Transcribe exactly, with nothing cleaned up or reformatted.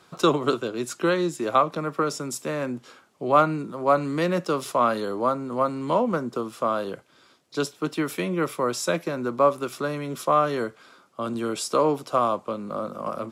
over there. It's crazy. How can a person stand one one minute of fire, one one moment of fire? Just put your finger for a second above the flaming fire on your stove top, on, on, on